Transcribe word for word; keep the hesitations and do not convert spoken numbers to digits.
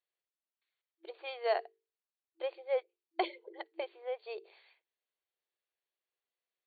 Precisa. Precisa. Precisa de.